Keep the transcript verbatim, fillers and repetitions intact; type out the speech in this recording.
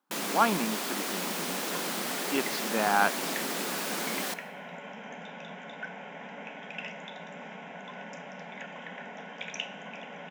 whining for the game. It's that